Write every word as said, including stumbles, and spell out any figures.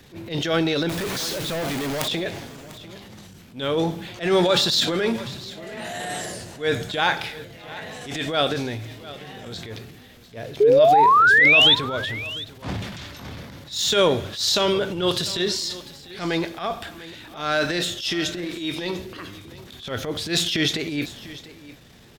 enjoying the Olympics at all? Have you been watching it? No? Anyone watch the swimming? With Jack? He did well, didn't he? That was good. Yeah, it's been lovely. It's been lovely to watch him. So, some notices coming up uh, this Tuesday evening. Sorry, folks. This Tuesday evening.